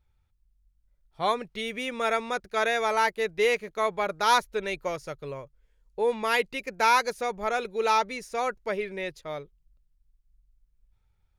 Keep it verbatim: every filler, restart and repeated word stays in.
हम टीवी मरम्मत करयवलाकेँ देखि कऽ बर्दाश्त नहि कऽ सकलहुँ। ओ माटिक दागसँ भरल गुलाबी शर्ट पहिरने छल।